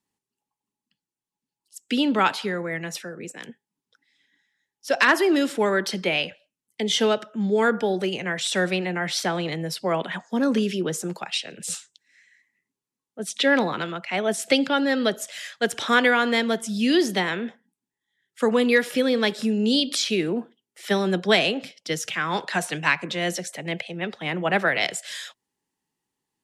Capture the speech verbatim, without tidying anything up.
It's being brought to your awareness for a reason. So as we move forward today and show up more boldly in our serving and our selling in this world, I want to leave you with some questions. Let's journal on them, okay? Let's think on them. Let's, let's ponder on them. Let's use them for when you're feeling like you need to fill in the blank, discount, custom packages, extended payment plan, whatever it is.